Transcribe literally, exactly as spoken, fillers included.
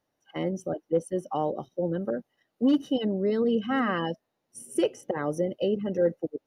tens, like this is all a whole number, we can really have six thousand eight hundred forty